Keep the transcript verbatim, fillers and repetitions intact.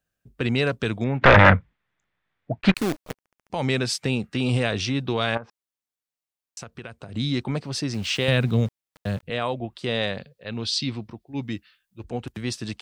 Primeira pergunta é: o que, que o Palmeiras tem, tem reagido a essa pirataria? Como é que vocês enxergam? É, é algo que é, é nocivo para o clube do ponto de vista de que